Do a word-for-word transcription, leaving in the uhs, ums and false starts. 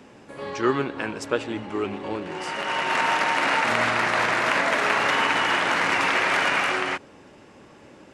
German and especially Berlin audience.